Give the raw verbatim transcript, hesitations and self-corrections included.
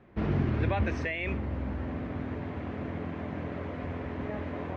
It's about the same.